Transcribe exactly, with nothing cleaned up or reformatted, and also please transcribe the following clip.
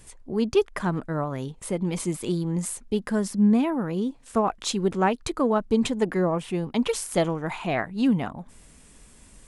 "We did come early," said Missus Eames, "because Mary thought she would like to go up into the girls' room and just settle her hair, you know."